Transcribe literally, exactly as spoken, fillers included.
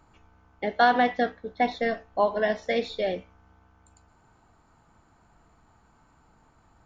Environmental Protection Organization.